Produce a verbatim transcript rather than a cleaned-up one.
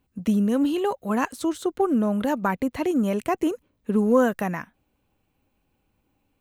ᱫᱤᱱᱟᱹᱢ ᱦᱤᱞᱳᱜ ᱚᱲᱟᱜ ᱥᱩᱨᱥᱩᱯᱩᱨ ᱱᱚᱝᱨᱟ ᱵᱟᱹᱴᱤᱼᱛᱷᱟᱹᱨᱤ ᱧᱮᱞ ᱠᱟᱛᱮᱧ ᱨᱩᱣᱟᱹ ᱟᱠᱟᱱᱟ ᱾